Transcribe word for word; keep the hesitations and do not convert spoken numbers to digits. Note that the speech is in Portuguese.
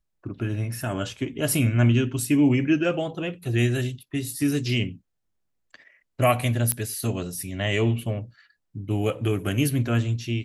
pro presencial. Acho que, assim, na medida do possível, o híbrido é bom também, porque às vezes a gente precisa de troca entre as pessoas, assim, né? Eu sou do, do urbanismo, então a gente